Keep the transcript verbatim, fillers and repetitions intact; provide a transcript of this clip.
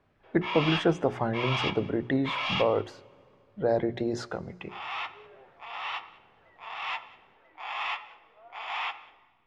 It publishes the findings of the British Birds Rarities Committee.